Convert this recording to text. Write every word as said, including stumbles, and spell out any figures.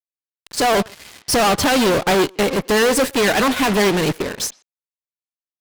So, so I'll tell you, I, if there is a fear, I don't have very many fears.